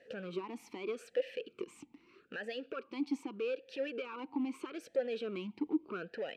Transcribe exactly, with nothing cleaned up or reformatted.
Planejar as férias perfeitas. Mas é importante saber que o ideal é começar esse planejamento o quanto antes.